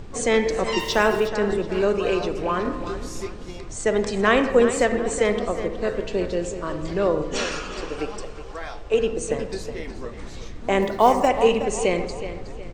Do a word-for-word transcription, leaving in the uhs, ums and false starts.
percent of the child victims were below the age of one. seventy-nine point seven percent of the perpetrators are known to the victim. eighty percent. And of that eighty percent,